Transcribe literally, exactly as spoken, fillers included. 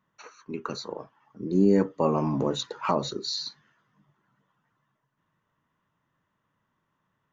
of Newcastle, near Bournemouth Houses.